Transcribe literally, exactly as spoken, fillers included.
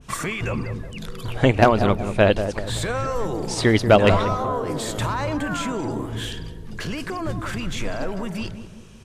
Feed them. I think that one's overfed. So, serious belly. Now it's time to choose. Click on a creature with the